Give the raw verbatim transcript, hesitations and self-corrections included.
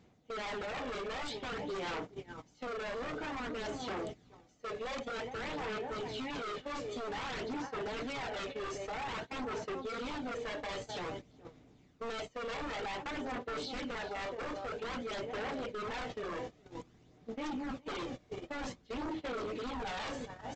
Et alors les mages parvirent sur leur recommandation. Ce gladiateur a été tué et Faustina a dû se laver avec le sang afin de se guérir de sa passion. Mais cela ne l'a pas empêché d'avoir d'autres gladiateurs et des matelots. Dégoûté, Faustine fait une grimace,